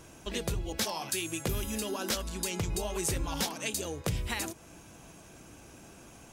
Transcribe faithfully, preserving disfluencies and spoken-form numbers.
They blew apart. Baby girl, you know I love you and you always in my heart. Hey yo, half